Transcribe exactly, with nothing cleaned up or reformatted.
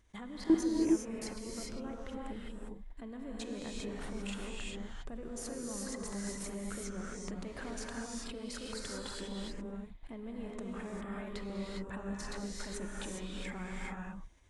Inhabitants of the Emerald City were polite people, and never jeered at the unfortunate, but it was so long since they had seen a prisoner that they cast more curious looks towards the boy, and many of them hurried away to the royal palace to be present during the trial.